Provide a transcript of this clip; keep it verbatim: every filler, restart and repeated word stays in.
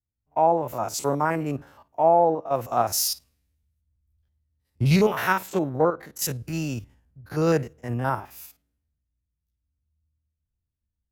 All of us, reminding all of us, you don't have to work to be good enough.